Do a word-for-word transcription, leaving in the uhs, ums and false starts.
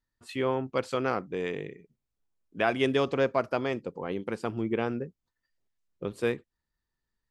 personal de, de alguien de otro departamento, porque hay empresas muy grandes. Entonces,